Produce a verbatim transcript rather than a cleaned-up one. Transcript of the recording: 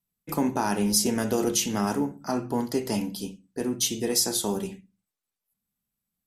Compare insieme ad Orochimaru al ponte Tenchi per uccidere Sasori.